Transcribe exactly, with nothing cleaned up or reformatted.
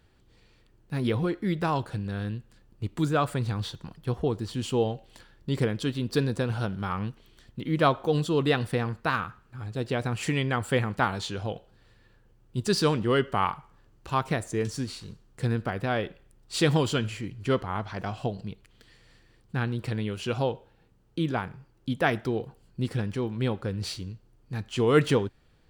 那也会遇到可能你不知道分享什么，就或者是说你可能最近真的真的很忙，你遇到工作量非常大，然后再加上训练量非常大的时候，你这时候你就会把 podcast 这件事情可能摆在先后顺序，你就会把它排到后面。那你可能有时候一懒一怠惰，你可能就没有更新。那久而久